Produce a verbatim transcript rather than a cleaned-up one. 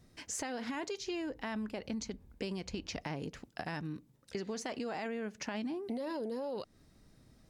So how did you um, get into being a teacher aide? Um, was that your area of training? No, no.